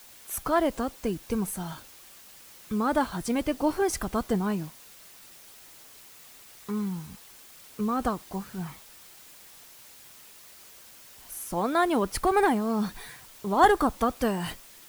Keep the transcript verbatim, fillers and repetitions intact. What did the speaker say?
疲れたって言ってもさ、まだ始めてごふんしか経ってないよ。うん、まだごふん。そんなに落ち込むなよ。悪かったって。